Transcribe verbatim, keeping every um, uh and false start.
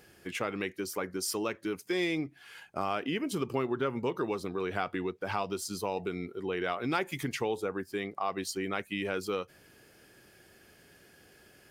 They tried to make this like this selective thing, uh, even to the point where Devin Booker wasn't really happy with the, how this has all been laid out. And Nike controls everything. Obviously, Nike has a